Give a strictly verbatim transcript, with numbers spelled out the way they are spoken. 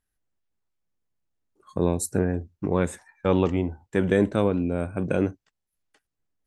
خلاص تمام موافق. يلا بينا، تبدأ انت ولا هبدأ انا؟